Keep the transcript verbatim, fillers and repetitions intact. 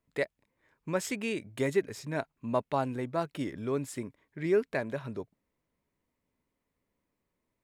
ꯇꯦ ꯃꯁꯤꯒꯤ ꯒꯦꯖꯦꯠ ꯑꯁꯤꯅ ꯃꯄꯥꯟ ꯂꯩꯕꯥꯛꯀꯤ ꯂꯣꯟꯁꯤꯡ ꯔꯤꯑꯦꯜ-ꯇꯥꯏꯝꯗ ꯍꯟꯗꯣꯛ